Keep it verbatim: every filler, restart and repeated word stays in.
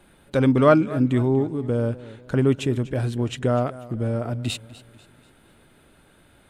ተለም ብለዋል እንዲሁ በከሌሎች የኢትዮጵያ ህዝቦች ጋር በአዲስ